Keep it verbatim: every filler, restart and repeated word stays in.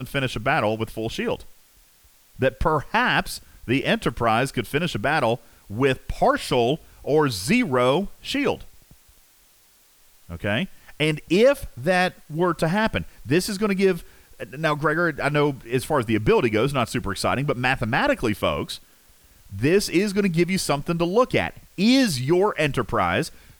finish a battle with full shield. That perhaps the Enterprise could finish a battle with partial or zero shield. Okay? And if that were to happen, this is going to give... Now, Gregor, I know as far as the ability goes, not super exciting, but mathematically, folks, this is going to give you something to look at. Is your Enterprise